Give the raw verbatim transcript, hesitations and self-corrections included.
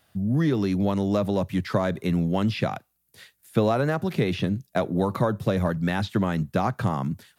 really want to level up your tribe in one shot. Fill out an application at work hard play hard mastermind dot com.